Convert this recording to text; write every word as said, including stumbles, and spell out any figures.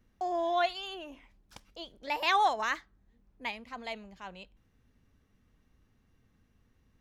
โอ้ยอีกแล้วเหรอวะไหนมึงทำอะไรมึงคราวนี้